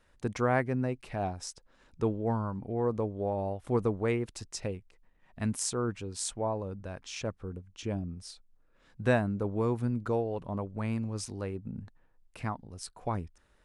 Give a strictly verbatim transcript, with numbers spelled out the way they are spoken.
The dragon they cast, the worm o'er the wall for the wave to take, and surges swallowed that shepherd of gems. Then the woven gold on a wain was laden, countless quite.